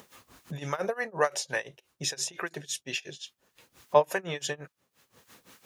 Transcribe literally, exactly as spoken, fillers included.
The Mandarin rat snake is a secretive species, often using